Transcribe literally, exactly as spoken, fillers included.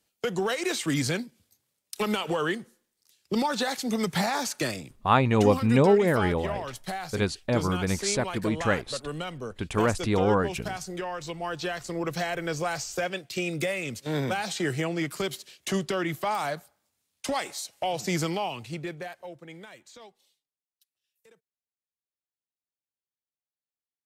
The greatest reason I'm not worried, Lamar Jackson from the pass game. I know of no aerial raid that has ever been acceptably like lot, traced remember, to terrestrial origin. Passing yards Lamar Jackson would have had in his last seventeen games. Mm. Last year, he only eclipsed two thirty-five twice all season long. He did that opening night. So.